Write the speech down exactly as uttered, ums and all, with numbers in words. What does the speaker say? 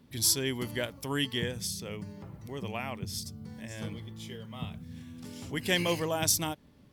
You can see we've got three guests, so we're the loudest. And so we can share a mic. We came over last night